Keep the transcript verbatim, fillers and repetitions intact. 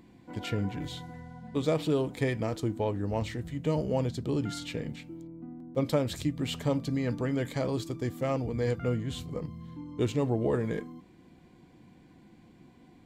it changes. So it's absolutely okay not to evolve your monster if you don't want its abilities to change. Sometimes keepers come to me and bring their catalyst that they found when they have no use for them. There's no reward in it.